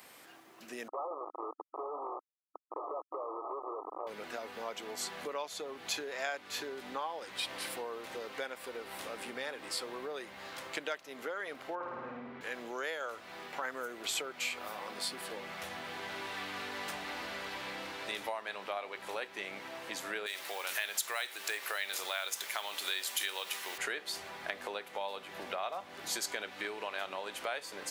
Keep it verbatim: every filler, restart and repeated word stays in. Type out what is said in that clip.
the metallic modules, but also to add to knowledge for the benefit of, of humanity. So we're really conducting very important and rare primary research uh, on the seafloor. The environmental data we're collecting is really important, and it's great that Deep Green has allowed us to come onto these geological trips and collect biological data. It's just going to build on our knowledge base, and it's